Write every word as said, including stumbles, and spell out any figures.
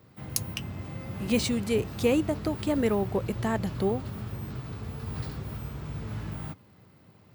Gĩcunjĩ kĩa ithatũ kĩa mĩrongo ĩtandatũ